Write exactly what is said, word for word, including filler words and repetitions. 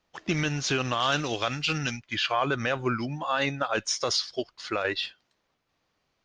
hochdimensionalen Orangen nimmt die Schale mehr Volumen ein als das Fruchtfleisch.